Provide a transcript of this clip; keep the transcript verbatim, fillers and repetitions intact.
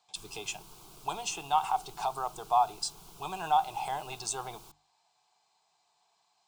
objectification. Women should not have to cover up their bodies. Women are not inherently deserving of